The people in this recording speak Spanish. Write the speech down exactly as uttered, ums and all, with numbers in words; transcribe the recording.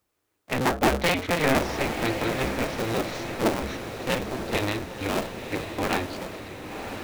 En la parte inferior se encuentran dispersos los tubos que contienen los esporangios.